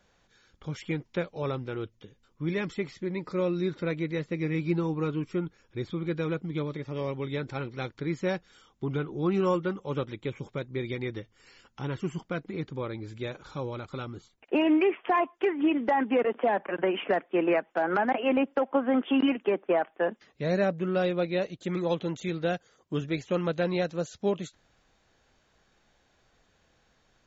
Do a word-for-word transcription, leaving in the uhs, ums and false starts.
Toshkentda olamdan o'tdi. William Shekspirning Qirol Lir tragediyasidagi Regina obrazi uchun Respublika davlat mukofotiga sazovor bo'lgan taniqli aktrisa bundan o'n yil oldin Ozodlikka suhbat bergan edi. Ana shu suhbatni e'tiboringizga havola qilamiz. ellik sakkiz yildan beri teatrda ishlab kelyapman. Mana ellik to'qqizinchi yil ketyapti. Yayra Abdullayevaga ikki ming oltinchi yilda O'zbekiston madaniyat va sport